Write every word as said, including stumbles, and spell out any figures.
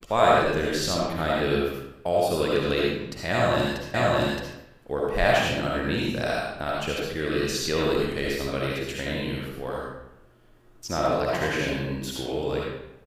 imply that there's some kind of also like a latent talent, talent or passion underneath that, not just purely a skill that you pay somebody to train you for. It's not an electrician school, like